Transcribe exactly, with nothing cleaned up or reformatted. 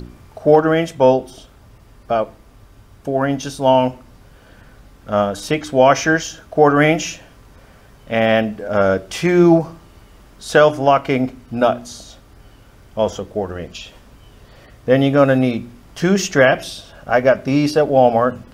quarter inch bolts, about four inches long, uh, six washers, quarter inch, and uh, two self-locking nuts, also quarter inch. Then you're going to need two straps. I got these at Walmart.